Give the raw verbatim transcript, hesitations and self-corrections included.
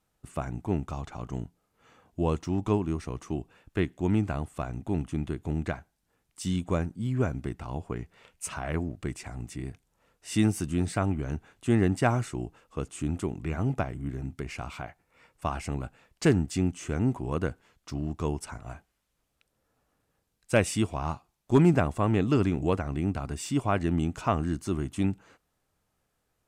反共高潮中，我竹沟留守处被国民党反共军队攻占，机关医院被捣毁，财物被抢劫，新四军伤员、军人家属和群众两百余人被杀害，发生了震惊全国的竹沟惨案。在西华，国民党方面勒令我党领导的西华人民抗日自卫军